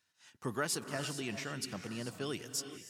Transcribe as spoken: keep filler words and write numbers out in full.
Progressive Casualty Insurance Company and Affiliates.